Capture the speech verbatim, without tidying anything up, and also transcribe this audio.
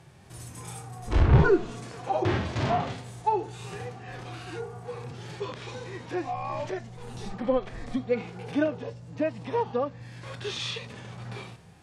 Jesse, come on, get up, Jesse, Jesse, get up, dog. What the shit?